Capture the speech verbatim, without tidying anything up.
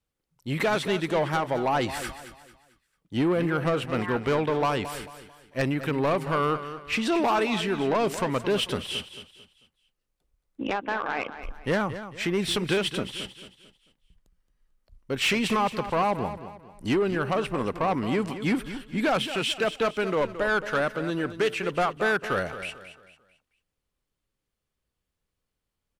You guys need to go have a life. You and your husband go build a life. And you can love her. She's a lot easier to love from a distance. You got that right. Yeah, she needs some distance. But she's not the problem. You and your husband are the problem. You've, you've, you guys just stepped up into a bear trap, and then you're bitching about bear traps.